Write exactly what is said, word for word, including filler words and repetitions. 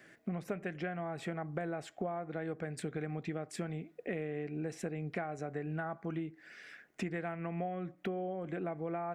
Nonostante il Genoa sia una bella squadra, io penso che le motivazioni e l'essere in casa del Napoli tireranno molto la volata